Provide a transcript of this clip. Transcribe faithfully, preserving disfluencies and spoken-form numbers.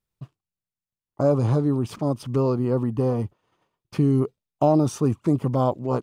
I have a heavy responsibility every day to honestly think about what